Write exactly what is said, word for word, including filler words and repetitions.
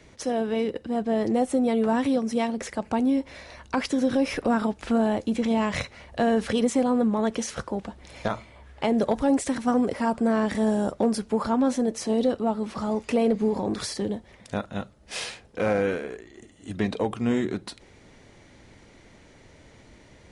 Uh, wij, we hebben net in januari onze jaarlijkse campagne achter de rug, waarop we ieder jaar uh, vredeseilanden mannetjes verkopen. Ja. En de opbrengst daarvan gaat naar uh, onze programma's in het zuiden, waar we vooral kleine boeren ondersteunen. Ja, ja. Uh, je bent ook nu het